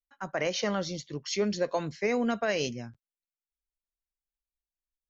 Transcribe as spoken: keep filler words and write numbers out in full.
apareixen les instruccions de com fer una paella.